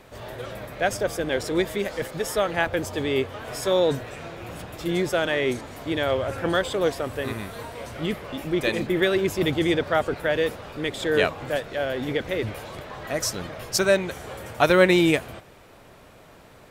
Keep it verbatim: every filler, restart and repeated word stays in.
That stuff's in there. So if we, if this song happens to be sold to use on a you know a commercial or something, mm-hmm. you we then, it'd be really easy to give you the proper credit, make sure yep. that uh, you get paid. Excellent. So then, are there any